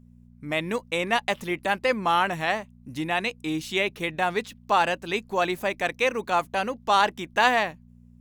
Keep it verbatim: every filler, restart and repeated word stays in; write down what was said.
ਮੈਨੂੰ ਇਨ੍ਹਾਂ ਐਥਲੀਟਾਂ 'ਤੇ ਮਾਣ ਹੈ ਜਿਨ੍ਹਾਂ ਨੇ ਏਸ਼ੀਆਈ ਖੇਡਾਂ ਵਿੱਚ ਭਾਰਤ ਲਈ ਕੁਆਲੀਫਾਈ ਕਰਕੇ ਰੁਕਾਵਟਾਂ ਨੂੰ ਪਾਰ ਕੀਤਾ ਹੈ।